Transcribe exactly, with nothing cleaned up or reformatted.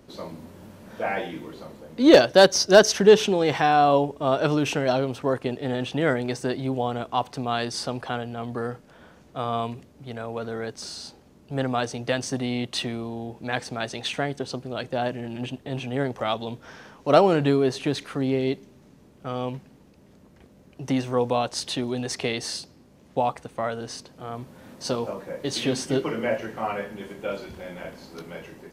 some value or something. Yeah, that's that's traditionally how uh, evolutionary algorithms work in, in engineering, is that you want to optimize some kind of number, um, you know, whether it's minimizing density to maximizing strength or something like that in an engineering problem. What I want to do is just create um, these robots to, in this case, walk the farthest. Um, so okay. it's so you, just you the, put a metric on it, and if it does it, then that's the metric that